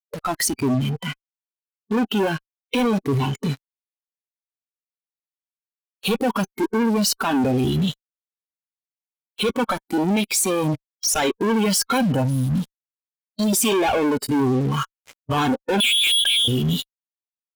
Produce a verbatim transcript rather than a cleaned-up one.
kaksikymmentä. Lukija Ella Pyhältö. Hepokatti Uljas Kandoliini. Hepokatti nimekseen sai Uljas Kandoliini. Ei sillä ollut viulua, vaan ohjeliini.